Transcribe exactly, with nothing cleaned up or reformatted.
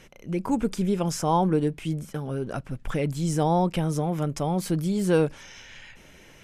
Des couples qui vivent ensemble depuis à peu près dix ans, quinze ans, vingt ans se disent...